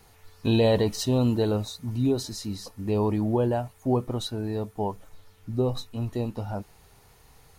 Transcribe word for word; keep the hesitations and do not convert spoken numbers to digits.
La erección de la diócesis de Orihuela fue precedida por dos intentos anteriores.